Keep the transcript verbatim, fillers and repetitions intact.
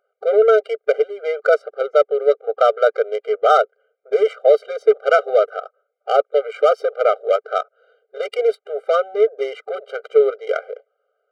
Corona की पहली wave का सफलतापूर्वक मुकाबला करने के बाद देश हौसले से भरा हुआ था, आत्मविश्वास से भरा हुआ था, लेकिन इस तूफान ने देश को झकझोर दिया है।